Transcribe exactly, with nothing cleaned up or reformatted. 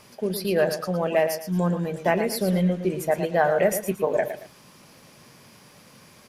cursivas como las monumentales suelen utilizar ligaduras tipográficas.